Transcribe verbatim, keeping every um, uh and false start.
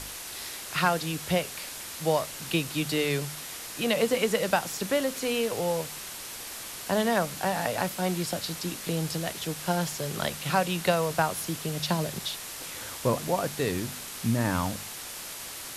How do you pick what gig you do? You know, is it is it about stability, or I don't know. I, I find you such a deeply intellectual person. Like, how do you go about seeking a challenge? Well, what I do now